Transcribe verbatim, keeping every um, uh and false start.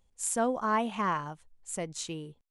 "So I have," said she.